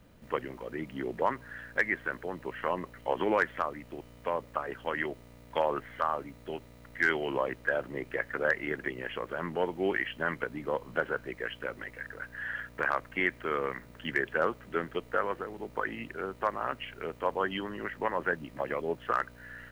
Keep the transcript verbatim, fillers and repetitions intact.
vagyunk a régióban, egészen pontosan az olajszállító tartályhajókkal szállított kőolajtermékekre érvényes az embargó, és nem pedig a vezetékes termékekre. Tehát két kivételt döntött el az Európai Tanács tavaly júniusban, az egyik Magyarország,